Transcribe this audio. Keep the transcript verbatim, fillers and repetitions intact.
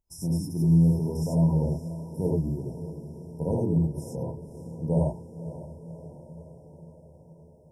Смысл мне этого самого Калвира. Правильно написал? Да.